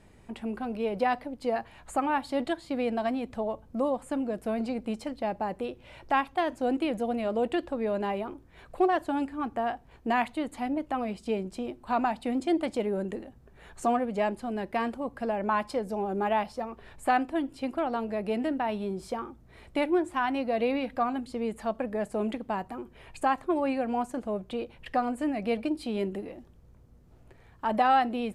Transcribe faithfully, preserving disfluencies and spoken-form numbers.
Chumkangi Jakubja, Sanga Shijivi Naganito, Lo Simga Zonji Dichil Jabadi, Darta Zondi Zoni Lojutovio Nayang, Kona Zonkanta, Nashu Tamitang Exchange, Kwama Junjin the Jirundu. Songrib Jamson, Ganto Color Matches on Marashang, Samton Chinkurlanga Gendon by Yinxiang. Derman Sani Garevi Ganlam Shivi Topperga Somjik Batang, Satan Uyghur Monsel Hobji, Skanzen Gerginchi Yendu. Adawa and these